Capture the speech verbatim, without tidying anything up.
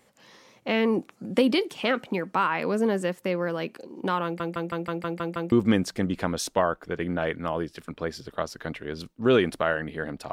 And they did camp nearby. It wasn't as if they were like not on gung, gung, gung, gung, gung, gung, gung. Movements can become a spark that ignite in all these different places across the country. It's really inspiring to hear him talk.